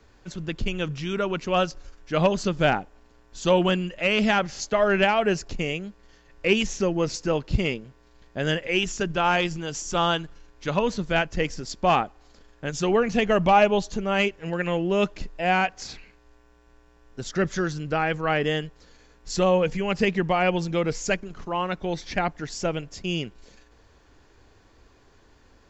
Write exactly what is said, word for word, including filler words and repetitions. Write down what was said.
with the king of Judah, which was Jehoshaphat. So when Ahab started out as king, Asa was still king. And then Asa dies and his son Jehoshaphat takes his spot. And so we're going to take our Bibles tonight and we're going to look at the scriptures and dive right in. So if you want to take your Bibles and go to Second Chronicles chapter seventeen.